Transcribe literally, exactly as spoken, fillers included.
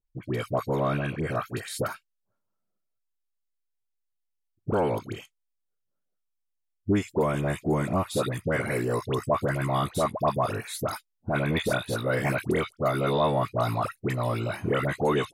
Pakolainen Irakista. Prologi. Viikko ennen kuin Assadin perhe joutui pakenemaan Zababarista, hänen isänsä vei hänet vilkkaille lauantai-markkinoille, joiden koljut